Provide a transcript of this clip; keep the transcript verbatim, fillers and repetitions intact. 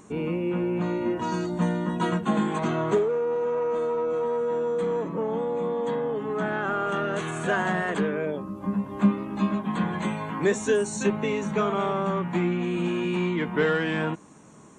Mississippi's gonna be your burying.